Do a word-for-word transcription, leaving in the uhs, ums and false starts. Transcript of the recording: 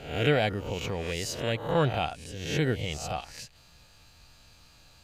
other agricultural waste like corn cobs and sugarcane stalks.